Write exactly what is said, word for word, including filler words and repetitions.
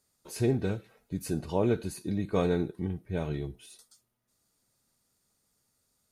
Jahrzehnte die Zentrale des illegalen Imperiums.